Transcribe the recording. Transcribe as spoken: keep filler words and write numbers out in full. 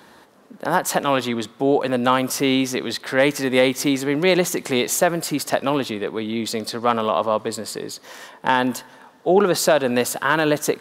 And that technology was bought in the nineties, it was created in the eighties. I mean, realistically, it's seventies technology that we're using to run a lot of our businesses. And all of a sudden, this analytic